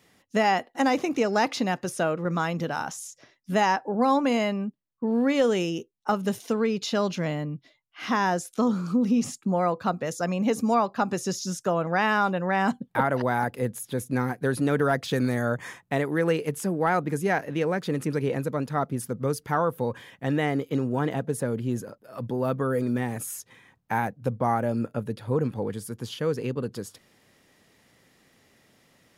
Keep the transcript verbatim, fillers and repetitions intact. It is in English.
that, and I think the election episode reminded us that Roman really, of the three children, has the least moral compass. I mean, his moral compass is just going round and round. Out of whack. It's just not, there's no direction there. And it really, it's so wild because, yeah, the election, it seems like he ends up on top. He's the most powerful. And then in one episode, he's a, a blubbering mess at the bottom of the totem pole, which is that the show is able to just